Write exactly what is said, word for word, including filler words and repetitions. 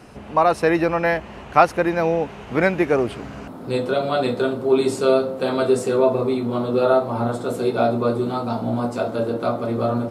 મારા શહેરીજનોને ખાસ કરીને હું વિનંતી કરું છું. નેત્રંગમાં નેત્રંગ પોલીસ તેમજ સેવાભાવી યુવાનો દ્વારા મહારાષ્ટ્ર સહિત આજુબાજુના ગામોમાં ચાલતા જતા પરિવારોને